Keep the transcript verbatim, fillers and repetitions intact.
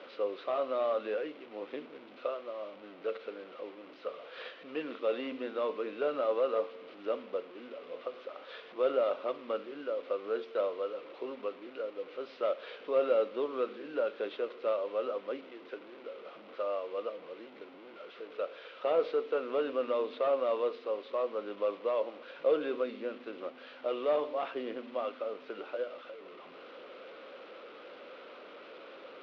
سوسانا لأي مهم كان من ذكر أو أنثى من قريب أو بعيد ولا ذنبا إلا غفرته ولا هما إلا فرجته ولا كربا إلا نفسته ولا ضرا إلا كشفته ولا ميتا إلا رحمته ولا مريضا إلا شفيته خاصة ولمن أوصانا واستوصانا لمرضاهم أو لمن ينتجنا اللهم أحيهم ما كانت الحياة خير